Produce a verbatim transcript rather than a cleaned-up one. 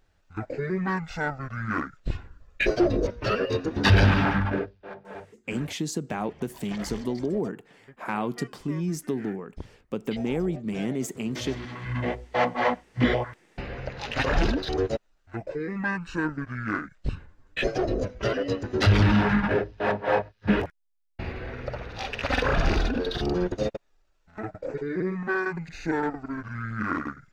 The Coleman seventy-eight. Anxious about the things of the Lord, how to please the Lord. But the married man is anxious. The Coleman seventy-eight. The Coleman seventy-eight.